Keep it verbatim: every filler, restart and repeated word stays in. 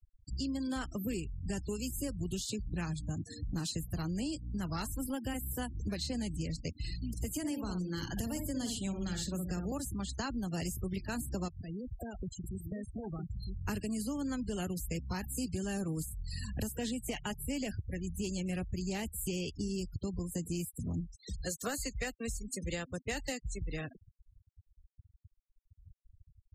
Именно вы готовите будущих граждан нашей страны. На вас возлагаются большие надежды. Татьяна Ивановна, давайте начнем наш разговор с масштабного республиканского проекта «Учительское слово», организованном Белорусской партией «Беларусь». Расскажите о целях проведения мероприятия и кто был задействован. С двадцать пятого сентября по пятое октября